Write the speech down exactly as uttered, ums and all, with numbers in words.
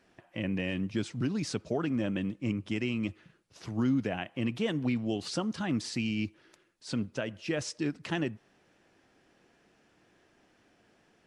and then just really supporting them in, in getting through that. And again, we will sometimes see some digestive kind of